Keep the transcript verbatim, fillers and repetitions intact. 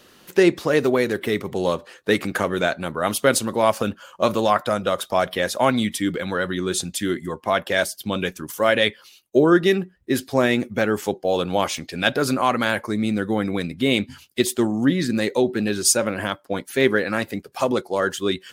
if they play the way they're capable of, they can cover that number. I'm Spencer McLaughlin of the Locked On Ducks podcast on YouTube and wherever you listen to your podcasts. It's Monday through Friday. Oregon is playing better football than Washington. That doesn't automatically mean they're going to win the game. It's the reason they opened as a seven and a half point favorite. And I think the public largely